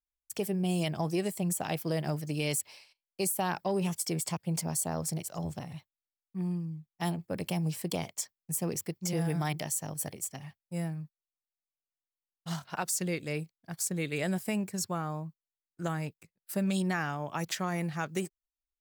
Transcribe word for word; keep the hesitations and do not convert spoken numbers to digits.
it's given me and all the other things that I've learned over the years is that all we have to do is tap into ourselves and it's all there. Mm. And but again, we forget. And so it's good to yeah. remind ourselves that it's there. Yeah. Oh, absolutely. Absolutely. And I think as well, like for me now, I try and have the